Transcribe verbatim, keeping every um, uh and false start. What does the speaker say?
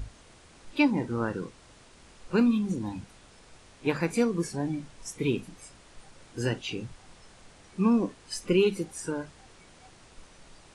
Кем я говорю? Вы меня не знаете. Я хотела бы с вами встретиться. Зачем? Ну, встретиться...